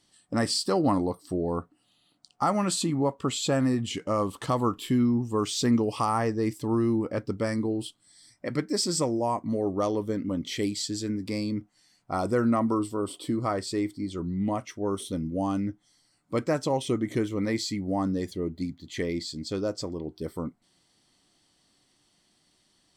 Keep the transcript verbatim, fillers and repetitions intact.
And I still want to look for, I want to see what percentage of cover two versus single high they threw at the Bengals. But this is a lot more relevant when Chase is in the game. Uh, their numbers versus two high safeties are much worse than one. But that's also because when they see one, they throw deep to Chase. And so that's a little different.